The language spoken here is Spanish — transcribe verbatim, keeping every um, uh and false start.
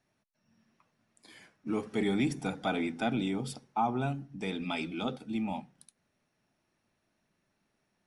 Los periodistas para evitar líos hablan del "Maillot Limón".